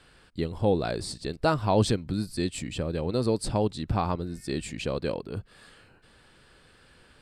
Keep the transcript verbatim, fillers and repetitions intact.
延后来的时间，但好险不是直接取消掉。我那时候超级怕他们是直接取消掉的。